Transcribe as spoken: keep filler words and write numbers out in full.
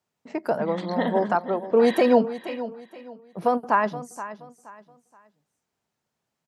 Ficando, agora vamos voltar para o item um. Vantagens.